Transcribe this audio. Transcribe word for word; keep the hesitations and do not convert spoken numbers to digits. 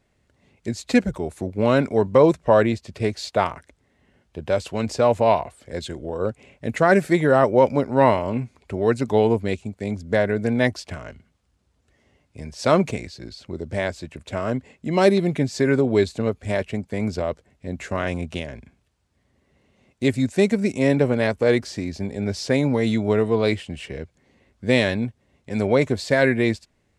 It's typical for one or both parties to take stock, to dust oneself off, as it were, and try to figure out what went wrong towards a goal of making things better the next time. In some cases, with the passage of time, you might even consider the wisdom of patching things up and trying again. If you think of the end of an athletic season in the same way you would a relationship, then, in the wake of Saturday's